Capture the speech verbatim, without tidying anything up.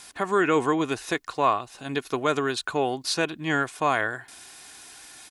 Cover it over with a thick cloth, and if the weather is cold, set it near a fire.